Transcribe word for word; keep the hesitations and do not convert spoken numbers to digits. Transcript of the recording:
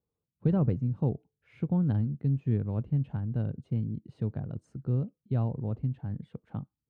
回到北京后，施光南根据罗天婵的建议修改了此歌，邀罗天婵首唱。